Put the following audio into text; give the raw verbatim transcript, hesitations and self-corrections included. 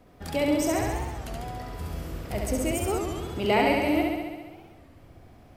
के अनुसार अच्छे से इसको मिला लेते हैं।